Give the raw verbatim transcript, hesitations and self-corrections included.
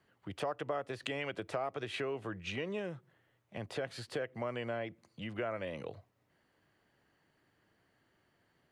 We talked about this game at the top of the show. Virginia and Texas Tech Monday night. You've got an angle.